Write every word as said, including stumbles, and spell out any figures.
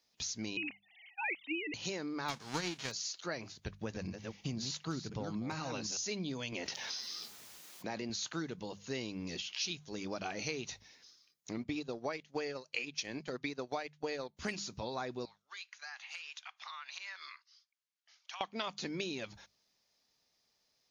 me him outrageous strength, but with an inscrutable malice sinewing it. That inscrutable thing is chiefly what I hate. And be the white whale agent, or be the white whale principal, I will wreak that hate upon him. Talk not to me of